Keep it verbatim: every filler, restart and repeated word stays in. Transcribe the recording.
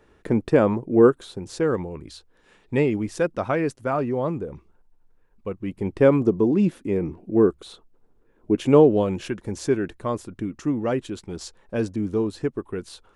contemn works and ceremonies. Nay, we set the highest value on them. But we contemn the belief in works, which no one should consider to constitute true righteousness, as do those hypocrites